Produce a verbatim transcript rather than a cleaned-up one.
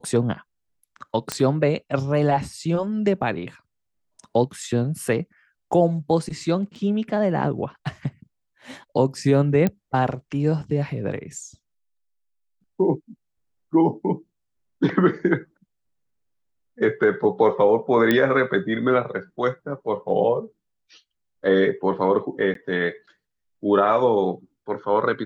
Opción A. Opción B, relación de pareja. Opción C, composición química del agua. Opción D, partidos de ajedrez. ¿Cómo? ¿Cómo? Este, por, por favor, ¿podrías repetirme la respuesta, por favor? Eh, por favor, este, jurado, por favor, repite.